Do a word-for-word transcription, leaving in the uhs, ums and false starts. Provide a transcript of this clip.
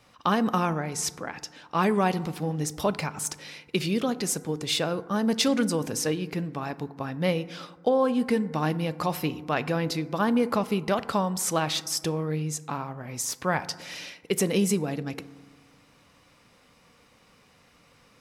I'm R A Spratt. I write and perform this podcast. If you'd like to support the show, I'm a children's author, so you can buy a book by me, or you can buy me a coffee by going to buymeacoffee.com slash stories R A Spratt. It's an easy way to make